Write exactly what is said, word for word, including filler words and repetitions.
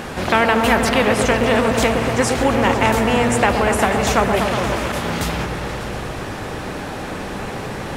কারণ আমি আজকে রেস্টুরেন্টে হচ্ছে জাস্ট ফুড না, অ্যাম্বিয়েন্স তারপরে সার্ভিস সব রেখে